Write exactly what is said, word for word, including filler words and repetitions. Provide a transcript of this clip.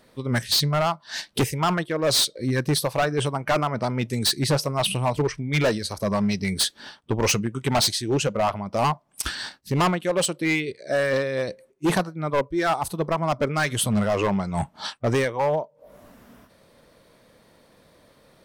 τότε μέχρι σήμερα. Και θυμάμαι κιόλας, γιατί στο Fridays όταν κάναμε τα meetings, ήσασταν ένας από τους ανθρώπους που μίλαγε σε αυτά τα meetings του προσωπικού και μας εξηγούσε πράγματα. Θυμάμαι κιόλας ότι ε, είχατε την οτροπία αυτό το πράγμα να περνάει και στον εργαζόμενο. Δηλαδή, εγώ